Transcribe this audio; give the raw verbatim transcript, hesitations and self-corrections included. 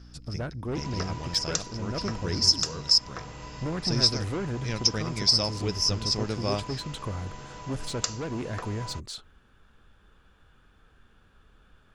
of that great name expressed in another grace of the spring. Norton so you start, you know, training yourself with some sort of uh, they subscribe with such ready acquiescence.